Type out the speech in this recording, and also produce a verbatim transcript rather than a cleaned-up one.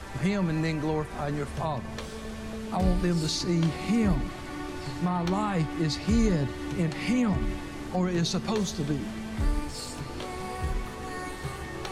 Him and then glorifying your Father. I want them to see Him. My life is hid in Him, or it is supposed to be.